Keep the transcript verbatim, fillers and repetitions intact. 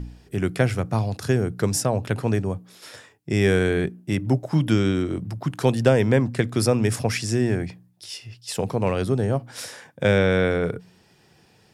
Et le cash ne va pas rentrer euh, comme ça en claquant des doigts. Et, euh, et beaucoup, de, beaucoup de candidats, et même quelques-uns de mes franchisés, euh, qui, qui sont encore dans le réseau d'ailleurs, euh,